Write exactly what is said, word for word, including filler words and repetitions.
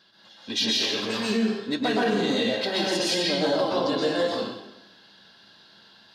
L'échec n'est pas linéaire, car il s'agit d'un rapport de diamètre